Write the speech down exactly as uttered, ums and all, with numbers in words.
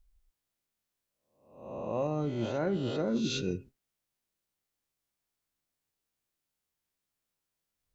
Aa, güzel güzel bir şey.